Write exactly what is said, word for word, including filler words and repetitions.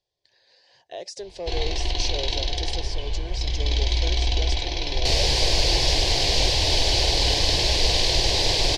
Extant photos shows that Batista soldiers enjoying their first Western meal.